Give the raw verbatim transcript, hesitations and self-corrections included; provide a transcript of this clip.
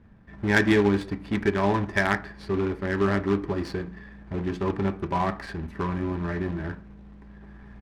The idea was to keep it all intact so that if I ever had to replace it, I would just open up the box and throw a new one right in there.